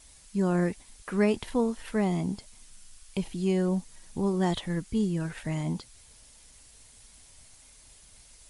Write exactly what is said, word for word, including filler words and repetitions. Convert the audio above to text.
your grateful friend, if you will let her be your friend.